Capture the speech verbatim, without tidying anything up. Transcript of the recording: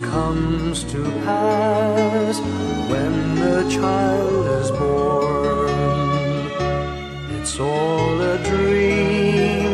Comes to pass when the child is born. It's all a dream.